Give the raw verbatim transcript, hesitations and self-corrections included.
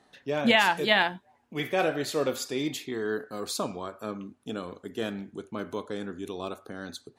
Yeah. Yeah. It, yeah. We've got every sort of stage here, or somewhat. Um, you know, again, with my book, I interviewed a lot of parents, but